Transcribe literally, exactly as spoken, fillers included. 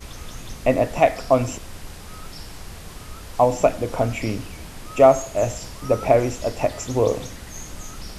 an attack on outside the country, just as the Paris attacks were.